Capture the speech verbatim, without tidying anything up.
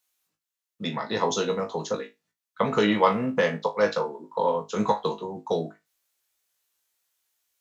連埋啲口水咁樣吐出嚟。咁佢揾病毒咧就個準確度都高嘅。